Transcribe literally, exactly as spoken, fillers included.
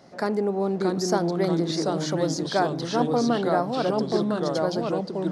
kandi n'ubundi usanzwe urengeje ubushobozi bwabyo. Jean Paul Maniraho aratubwira ikibazo